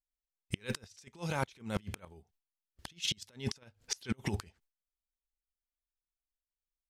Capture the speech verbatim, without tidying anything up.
Jedete s cyklohráčkem na výpravu. Příští stanice Středokluky.